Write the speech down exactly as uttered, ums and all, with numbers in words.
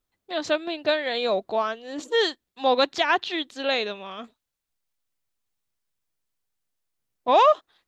没有生命跟人有关，是某个家具之类的吗？哦，